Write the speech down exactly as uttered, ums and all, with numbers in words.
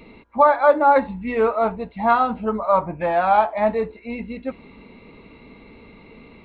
Quite a nice view of the town from up there, and it's easy to